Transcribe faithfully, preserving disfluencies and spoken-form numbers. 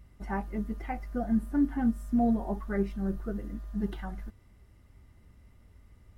attack is the tactical and sometimes smaller operational equivalent of a counter.